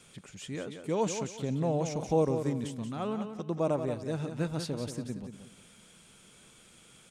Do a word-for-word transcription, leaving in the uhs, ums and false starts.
της εξουσίας και όσο κενό, όσο χώρο δίνει στον άλλον θα τον παραβιάσει. Δεν θα, δεν θα σεβαστεί τίποτα.